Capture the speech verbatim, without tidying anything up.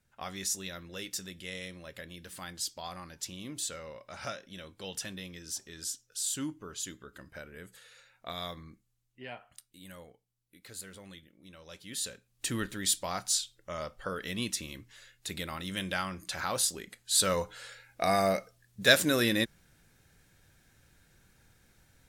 Obviously, I'm late to the game. Like, I need to find a spot on a team. So, uh, you know, goaltending is is super, super competitive. Um, yeah. You know, because there's only, you know, like you said, two or three spots uh, per any team to get on, even down to house league. So, uh, definitely an